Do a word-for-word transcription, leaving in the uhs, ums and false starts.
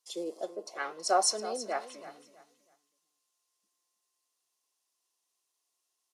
street of the town is also named after him.